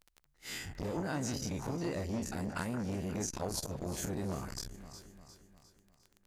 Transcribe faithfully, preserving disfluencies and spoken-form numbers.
Der uneinsichtige Kunde erhielt ein einjähriges Hausverbot für den Markt.